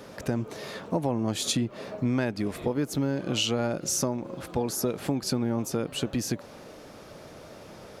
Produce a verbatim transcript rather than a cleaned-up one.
aktem o wolności mediów. Powiedzmy, że są w Polsce funkcjonujące przepisy,